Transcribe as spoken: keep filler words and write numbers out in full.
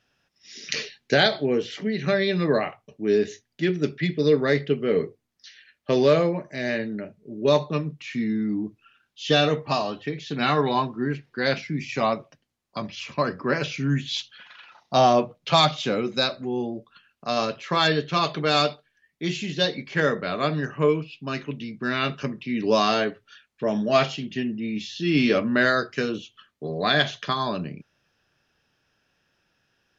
That was Sweet Honey in the Rock with Give the People the Right to Vote. Hello and welcome to Shadow Politics, an hour-long grassroots shot, I'm sorry, grassroots uh, talk show that will uh, try to talk about issues that you care about. I'm your host, Michael D. Brown, coming to you live from Washington, D C, America's last colony.